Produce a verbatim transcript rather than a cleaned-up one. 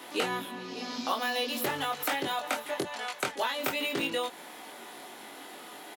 Yeah, all my ladies stand up, stand up. Wine for the video.